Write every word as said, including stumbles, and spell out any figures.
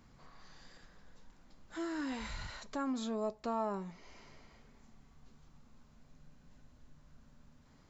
там живота